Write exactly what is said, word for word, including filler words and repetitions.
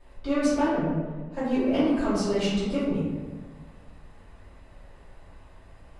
Dearest madam, have you any consolation to give me?